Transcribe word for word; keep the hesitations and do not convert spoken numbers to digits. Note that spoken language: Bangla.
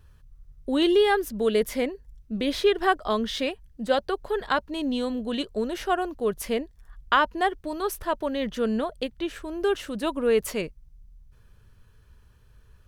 উইলিয়ামস বলেছেন, বেশিরভাগ অংশে, যতক্ষণ আপনি নিয়মগুলি অনুসরণ করছেন, আপনার পুনঃস্থাপনের জন্য একটি সুন্দর সুযোগ রয়েছে।